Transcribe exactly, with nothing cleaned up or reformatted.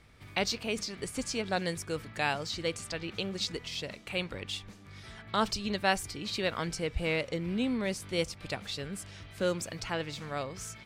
Educated at the City of London School for Girls, she later studied English literature at Cambridge. After university, she went on to appear in numerous theatre productions, films and television roles.